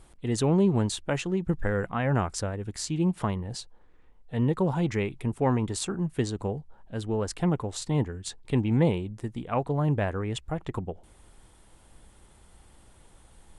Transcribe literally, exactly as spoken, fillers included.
It is only when specially prepared iron oxide of exceeding fineness and nickel hydrate conforming to certain physical as well as chemical standards can be made that the alkaline battery is practicable.